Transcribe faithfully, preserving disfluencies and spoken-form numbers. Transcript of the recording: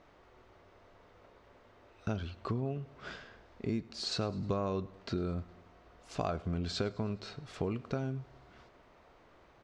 There you go. It's about uh, five milliseconds falling time.